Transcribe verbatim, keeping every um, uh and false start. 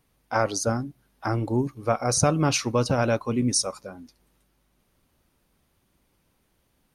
ارزن، انگور و عسل مشروبات الکلی میساختند.